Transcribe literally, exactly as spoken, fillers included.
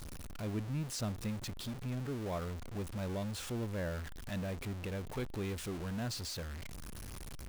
I would need something to keep me underwater with my lungs full of air, and I could get out quickly if it were necessary.